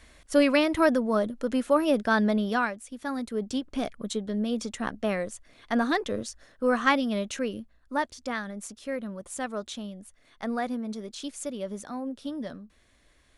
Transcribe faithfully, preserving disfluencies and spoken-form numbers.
So he ran toward the wood, but before he had gone many yards, he fell into a deep pit which had been made to trap bears, and the hunters, who were hiding in a tree, leapt down and secured him with several chains, and led him into the chief city of his own kingdom.